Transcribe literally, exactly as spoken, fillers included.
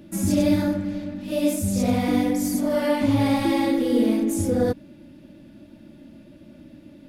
Still, his steps were heavy and slow.